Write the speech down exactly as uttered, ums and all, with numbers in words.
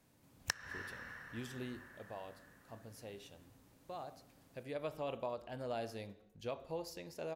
usually about compensation. But have you ever thought about analyzing job postings that are